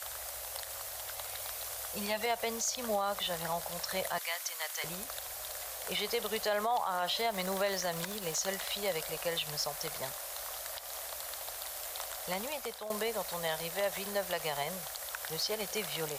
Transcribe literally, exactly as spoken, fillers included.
Il y avait à peine six mois que j'avais rencontré Agathe et Nathalie, et j'étais brutalement arrachée à mes nouvelles amies, les seules filles avec lesquelles je me sentais bien. La nuit était tombée quand on est arrivé à Villeneuve-la-Garenne, le ciel était violet.